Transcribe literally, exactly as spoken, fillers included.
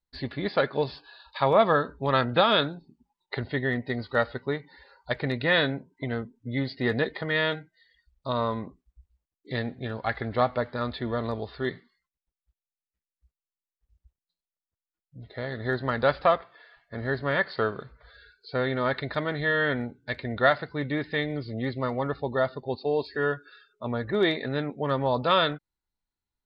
C P U cycles. However, when I'm done configuring things graphically, I can again, you know, use the init command, um, and you know, I can drop back down to run level three. Okay, and here's my desktop, and here's my X server. So you know, I can come in here and I can graphically do things and use my wonderful graphical tools here on my G U I, and then when I'm all done,